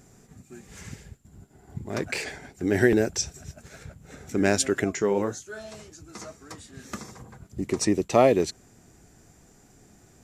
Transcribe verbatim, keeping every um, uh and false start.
Mike, the marionette, the master controller. You can see the tide is